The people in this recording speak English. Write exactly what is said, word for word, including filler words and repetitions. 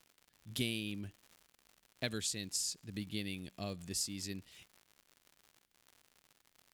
game ever since the beginning of the season.